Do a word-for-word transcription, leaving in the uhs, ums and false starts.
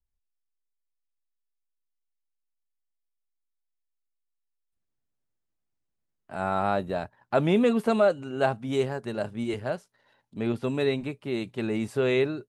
Ah, ya. A mí me gustan más las viejas de las viejas. Me gustó un merengue que, que le hizo él